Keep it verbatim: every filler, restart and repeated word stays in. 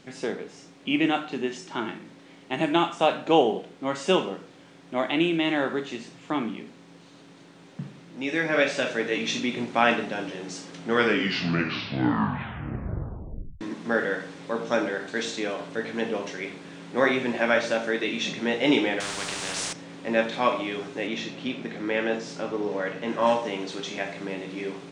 service, even up to this time, and have not sought gold, nor silver, nor any manner of riches from you. Neither have I suffered that you should be confined in dungeons, nor that you should make slaves, murder, or plunder, or steal, or commit adultery, nor even have I suffered that you should commit any manner of wickedness, and have taught you that you should keep the commandments of the Lord in all things which he hath commanded you.